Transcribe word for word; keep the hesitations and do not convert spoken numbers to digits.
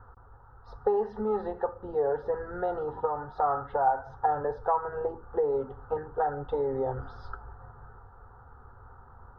Space music appears in many film soundtracks and is commonly played in planetariums.